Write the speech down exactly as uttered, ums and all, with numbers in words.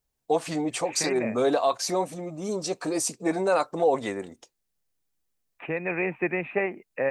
O filmi çok Şey severim. ne? Böyle aksiyon filmi deyince klasiklerinden aklıma o gelir ilk. Keanu Reeves dediğin şey e,